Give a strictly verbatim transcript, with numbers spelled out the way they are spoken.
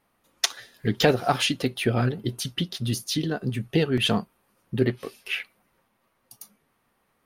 Le cadre architectural est typique du style du pérugin de l'époque.